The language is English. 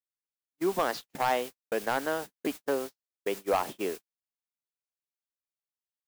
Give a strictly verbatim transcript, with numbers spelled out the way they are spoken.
You must try banana fritters when you are here.